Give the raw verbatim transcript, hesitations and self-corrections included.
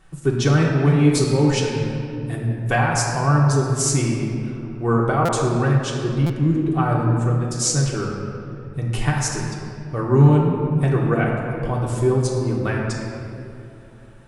The giant waves of ocean and vast arms of the sea were about to wrench the deep-rooted island from its center and cast it, a ruin and a wreck, upon the fields of the Atlantic.